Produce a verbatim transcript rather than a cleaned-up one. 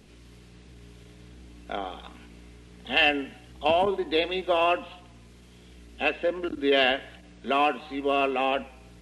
Uh, and all the demigods assembled there, Lord Shiva, Lord